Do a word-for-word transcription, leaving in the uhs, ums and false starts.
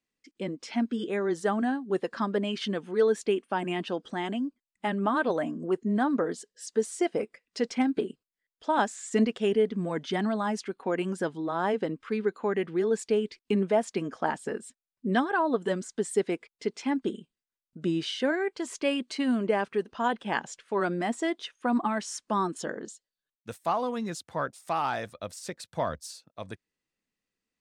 in Tempe, Arizona, with a combination of real estate financial planning and modeling with numbers specific to Tempe, plus syndicated, more generalized recordings of live and pre-recorded real estate investing classes, not all of them specific to Tempe. Be sure to stay tuned after the podcast for a message from our sponsors. The following is part five of six parts of the